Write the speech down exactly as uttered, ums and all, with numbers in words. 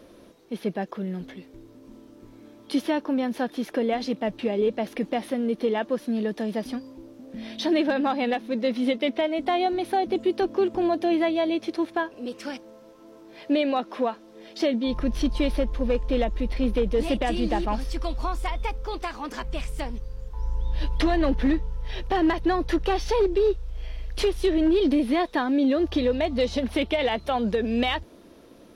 Et c'est pas cool non plus. Tu sais à combien de sorties scolaires j'ai pas pu aller parce que personne n'était là pour signer l'autorisation? J'en ai vraiment rien à foutre de visiter le planétarium, mais ça aurait été plutôt cool qu'on m'autorise à y aller, tu trouves pas? Mais toi... Mais moi quoi? Shelby, écoute, si tu essaies de prouver que t'es la plus triste des deux, c'est perdu d'avance. Tu comprends, ça a de compte à rendre à personne. Toi non plus. Pas maintenant, en tout cas, Shelby. Tu es sur une île déserte à un million de kilomètres de je ne sais quelle attente de merde.